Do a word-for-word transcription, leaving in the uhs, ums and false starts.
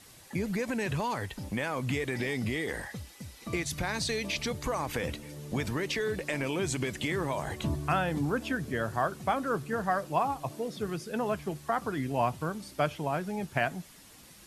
You've given it heart. Now get it in gear. It's Passage to Profit with Richard and Elizabeth Gearhart. I'm Richard Gearhart, founder of Gearhart Law, a full-service intellectual property law firm specializing in patent,